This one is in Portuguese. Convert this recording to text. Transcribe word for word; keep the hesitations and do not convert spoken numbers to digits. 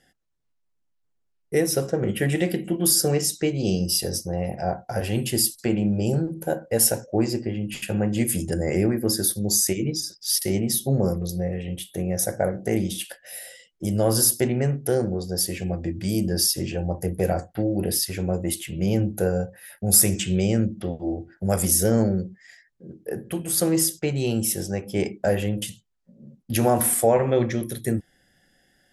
Exatamente. Eu diria que tudo são experiências, né? A, a gente experimenta essa coisa que a gente chama de vida, né? Eu e você somos seres, seres humanos, né? A gente tem essa característica. E nós experimentamos, né? Seja uma bebida, seja uma temperatura, seja uma vestimenta, um sentimento, uma visão. É, tudo são experiências, né? Que a gente, de uma forma ou de outra,